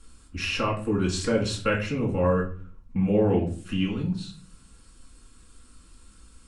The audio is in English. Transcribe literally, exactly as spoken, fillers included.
We shop for the satisfaction of our moral feelings.